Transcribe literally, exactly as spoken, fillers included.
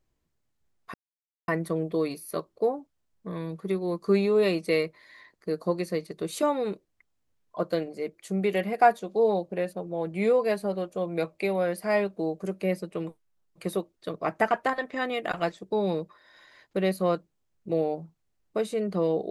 반 정도 있었고, 음, 그리고 그 이후에 이제 그 거기서 이제 또 시험 어떤 이제 준비를 해가지고 그래서 뭐 뉴욕에서도 좀 몇 개월 살고 그렇게 해서 좀 계속 좀 왔다 갔다 하는 편이라 가지고 그래서 뭐 훨씬 더